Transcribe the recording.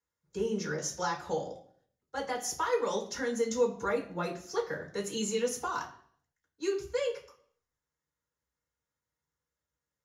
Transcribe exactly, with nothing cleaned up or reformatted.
dangerous black hole. But that spiral turns into a bright white flicker that's easy to spot. You'd think